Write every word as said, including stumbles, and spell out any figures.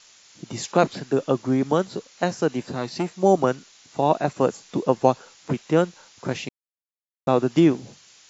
He describes the agreement as a decisive moment for efforts to avoid Britain crashing without a deal.